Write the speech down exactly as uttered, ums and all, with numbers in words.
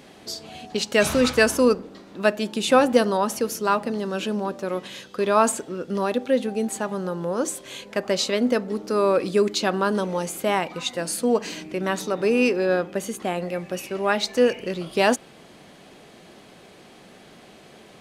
Iš tiesų, iš tiesų, vat iki šios dienos jau sulaukiam nemažai moterų, kurios nori pradžiuginti savo namus, kad ta šventė būtų jaučiama namuose. Iš tiesų, tai mes labai pasistengiam pasiruošti ir jas